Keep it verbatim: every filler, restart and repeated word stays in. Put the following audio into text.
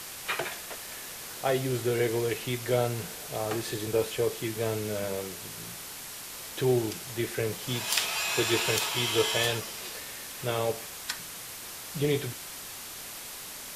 I use the regular heat gun. Uh, this is industrial heat gun. Um, two different heats for different speeds of fan. Now you need to